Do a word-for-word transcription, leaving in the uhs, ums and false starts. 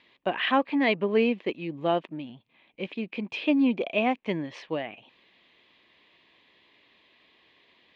But how can I believe that you love me if you continue to act in this way?